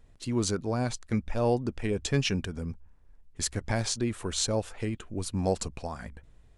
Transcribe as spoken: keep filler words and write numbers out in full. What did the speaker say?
he was at last compelled to pay attention to them, his capacity for self-hate was multiplied.